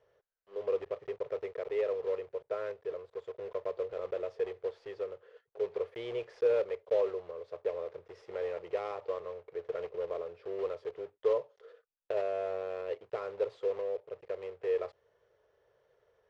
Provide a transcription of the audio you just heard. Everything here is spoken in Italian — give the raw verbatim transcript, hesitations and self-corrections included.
un numero di partite importanti in carriera, un ruolo importante. L'anno scorso comunque ha fatto anche una bella serie in post-season contro Phoenix. McCollum, lo sappiamo, da tantissimi anni navigato, hanno anche veterani come Valanciunas e tutto. Uh, I Thunder sono praticamente la